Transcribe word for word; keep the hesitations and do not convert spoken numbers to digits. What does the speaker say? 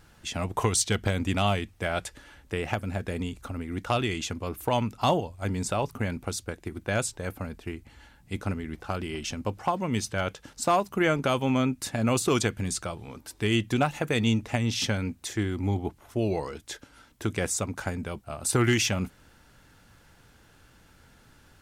Of course, Japan denied that they haven't had any economic retaliation. But from our, I mean, South Korean perspective, that's definitely economic retaliation. But problem is that South Korean government and also Japanese government, they do not have any intention to move forward to get some kind of uh, solution.